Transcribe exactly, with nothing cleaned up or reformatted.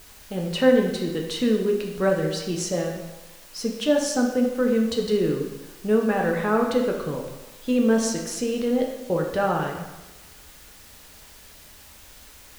And turning to the two wicked brothers, he said, "Suggest something for him to do. No matter how difficult, he must succeed in it or die."